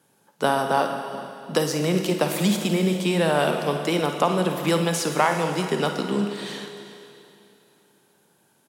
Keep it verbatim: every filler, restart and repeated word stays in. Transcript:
Dat, dat, dat, is in één keer, dat vliegt in één keer uh, van het een naar het ander. Veel mensen vragen om dit en dat te doen.